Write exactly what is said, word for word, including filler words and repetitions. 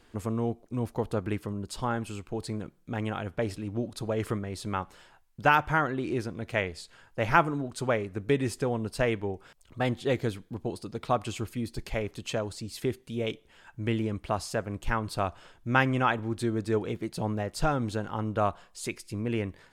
from North, Northcroft, I believe, from the Times, was reporting that Man United have basically walked away from Mason Mount. That apparently isn't the case. They haven't walked away. The bid is still on the table. Ben Jacobs reports that the club just refused to cave to Chelsea's fifty-eight million plus seven counter. Man United will do a deal if it's on their terms and under sixty million.